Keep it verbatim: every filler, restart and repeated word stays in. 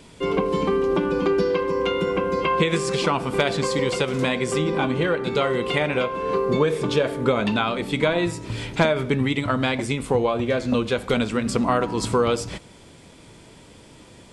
Hey, this is Kashan from Fashion Studio seven Magazine. I'm here at the Dario Canada with Jeff Gunn. Now, if you guys have been reading our magazine for a while, you guys know Jeff Gunn has written some articles for us.